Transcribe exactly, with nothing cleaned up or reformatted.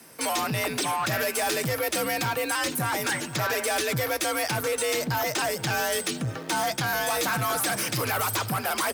Morning, every girl give it to me now the night time. Every girl give it to me every day. I, I, I, I, I. What I know, say, you never stop on the mic.